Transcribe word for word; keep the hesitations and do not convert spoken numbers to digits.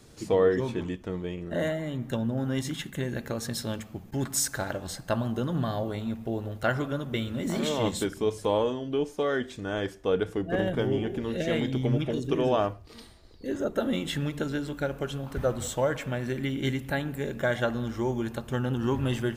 sorte ali também, né? É, então não, não existe aquela sensação tipo, putz, cara, você tá mandando mal, hein? Pô, não tá jogando bem. Não existe não, isso. A pessoa só não deu sorte, né? A história foi por é, um caminho que não é, tinha muito como controlar. Vezes, exatamente. Muitas vezes o cara pode não ter dado sorte, mas ele, ele tá engajado no jogo, ele tá tornando o jogo mais divertido.